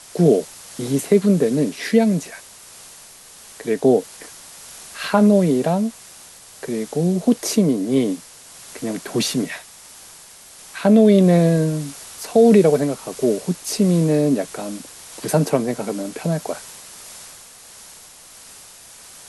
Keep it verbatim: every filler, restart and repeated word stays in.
구오 이 세 군데는 휴양지야. 그리고 하노이랑 그리고 호치민이 그냥 도심이야. 하노이는 서울이라고 생각하고 호치민은 약간 부산처럼 생각하면 편할 거야.